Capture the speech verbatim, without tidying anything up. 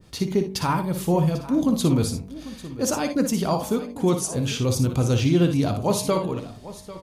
Ticket Tage vorher buchen zu müssen. Es eignet sich auch für kurzentschlossene Passagiere, die ab Rostock oder